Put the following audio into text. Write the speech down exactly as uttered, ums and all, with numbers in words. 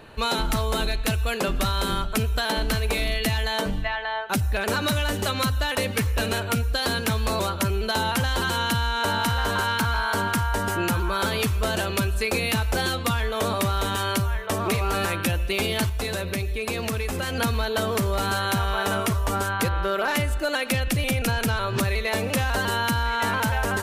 ಅವಾಗ ಕರ್ಕೊಂಡು ಬಾ ಅಂತ ನನಗೆ ಹೇಳ್ಯಾಳ ಅಕ್ಕನ ಮಗಳಂತ ಮಾತಾಡಿ ಬಿಟ್ಟನ ಅಂತ ನಮ್ಮವ ಅಂದಾಳ ನಮ್ಮ ಇಬ್ಬರ ಮನ್ಸಿಗೆ ಆತ ಬಾಳ್ನೋವ ನಿನ್ನ ಗತಿ ಹತ್ತಿದ ಬೆಂಕಿಗೆ ಮುರಿತ ನಮ್ಮಲವ್ವ ಎದ್ದೂರ ಹೈಸ್ಕೂಲ ಗೆಳತಿ ನಾನ ಮರಿಲ್ಯಾಂಗ